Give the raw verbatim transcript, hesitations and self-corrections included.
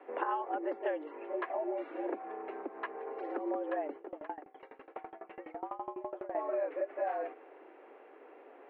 Power of the surgeon. It's almost ready. It's almost ready. It's almost ready.